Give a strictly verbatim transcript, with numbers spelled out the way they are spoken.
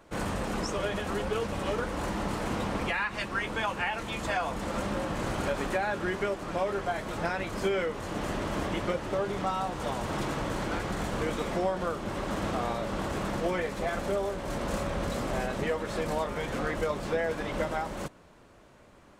So they had rebuilt the motor? The guy had rebuilt, Adam, you tell him. Now, the guy had rebuilt the motor back in ninety-two. He put thirty miles on it. He was a former uh, employee at Caterpillar, and he overseen a lot of engine rebuilds there. Then he come out